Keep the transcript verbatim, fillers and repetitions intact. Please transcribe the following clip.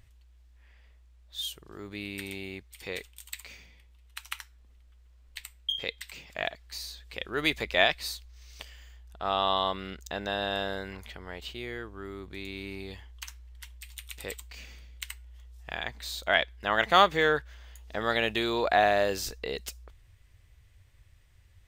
So Ruby pick pick X. Okay, Ruby pick X. Um, and then come right here, Ruby pick X. All right, now we're gonna come up here and we're gonna do as it